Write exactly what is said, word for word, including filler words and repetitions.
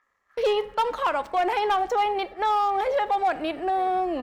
พี่ต้องขอรบกวนให้น้องช่วยนิดนึงให้ช่วยโปรโมทนิดนึง